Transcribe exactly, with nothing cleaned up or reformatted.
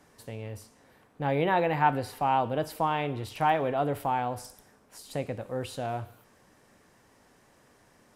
thing is. Now you're not going to have this file, but that's fine. Just try it with other files. Let's take it to Ursa.